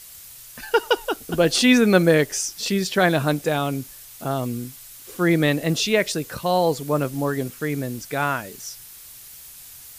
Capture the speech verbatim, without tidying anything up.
But she's in the mix. She's trying to hunt down um, Freeman, and she actually calls one of Morgan Freeman's guys